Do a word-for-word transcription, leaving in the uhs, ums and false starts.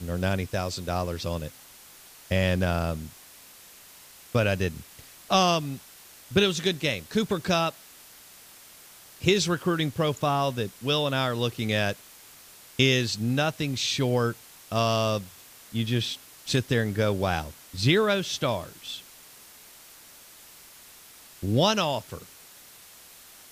or ninety thousand dollars on it. And, um, but I didn't. Um, but it was a good game. Cooper Kupp, his recruiting profile that Will and I are looking at is nothing short of you just sit there and go, wow. Zero stars. One offer.